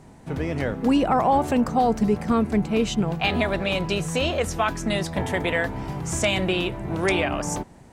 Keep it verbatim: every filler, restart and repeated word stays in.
For being here. We are often called to be confrontational. And here with me in D C is Fox News contributor Sandy Rios.